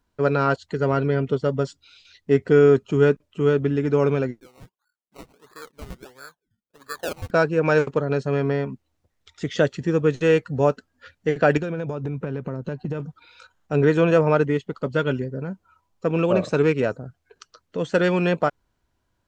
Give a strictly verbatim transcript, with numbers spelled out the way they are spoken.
वरना आज के ज़माने में हम तो सब बस एक चूहे चूहे बिल्ली की दौड़ में लगे। कहा कि हमारे पुराने समय में शिक्षा अच्छी थी, तो मुझे एक बहुत एक आर्टिकल मैंने बहुत दिन पहले पढ़ा था कि जब अंग्रेजों ने जब हमारे देश पे कब्जा कर लिया था ना, तब उन लोगों ने एक हाँ। सर्वे किया था। तो उस सर्वे में उन्हें